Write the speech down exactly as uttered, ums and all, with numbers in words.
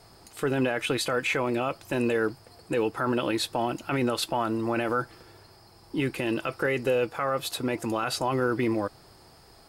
for them to actually start showing up, then they're they will permanently spawn. I mean, they'll spawn whenever. You can upgrade the power-ups to make them last longer or be more.